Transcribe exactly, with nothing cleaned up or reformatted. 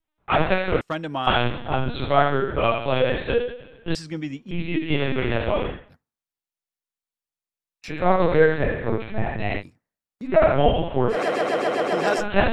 I had a friend of mine on the Survivor uh, play. I said, this is going to be the easiest thing anybody has ever. Chicago Bears head coach Matt Nagy. You got a home court.